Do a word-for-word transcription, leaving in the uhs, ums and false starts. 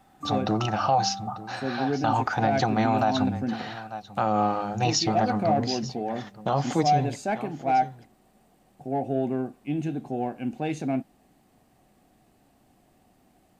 总读你的 house 嘛，然后可能就没有那种呃类似于那种东西。然后附近 core holder into the core and place it on